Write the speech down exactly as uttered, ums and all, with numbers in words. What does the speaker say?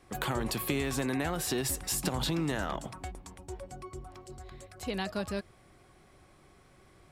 Current affairs and analysis starting now. Tēnā koutou.